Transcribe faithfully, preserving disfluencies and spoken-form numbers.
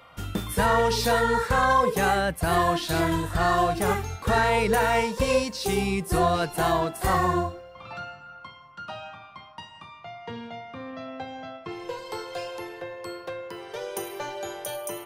早上好呀，早上好呀，快来一起做早操。